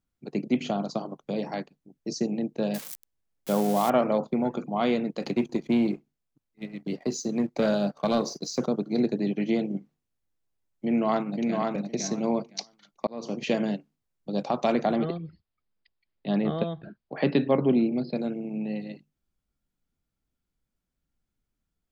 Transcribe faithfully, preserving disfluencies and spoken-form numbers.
ما تكدبش على صاحبك في اي حاجه، بحيث ان انت لو عرف لو في موقف معين انت كدبت فيه، بيحس ان انت خلاص الثقه بتقل تدريجيا منه عنك منه يعني عنك تحس ان هو خلاص مفيش امان، بقى يتحط عليك علامه. اه يعني انت اه وحته برضو ال- مثلا